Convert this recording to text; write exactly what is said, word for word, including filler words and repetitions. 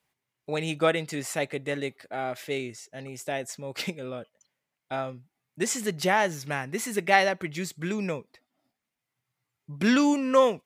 when he got into his psychedelic uh, phase and he started smoking a lot. Um, this is a jazz man. This is a guy that produced Blue Note. Blue Note.